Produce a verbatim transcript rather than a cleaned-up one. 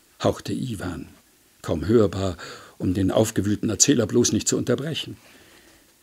hauchte Iwan, kaum hörbar, um den aufgewühlten Erzähler bloß nicht zu unterbrechen.